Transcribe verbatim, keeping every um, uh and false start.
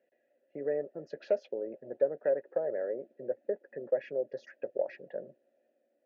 He ran unsuccessfully in the Democratic primary in the fifth Congressional District of Washington.